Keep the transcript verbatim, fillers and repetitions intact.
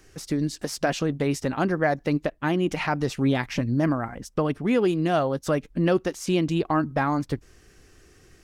students, especially based in undergrad, think that I need to have this reaction memorized. But like really, no, it's like note that C and D aren't balanced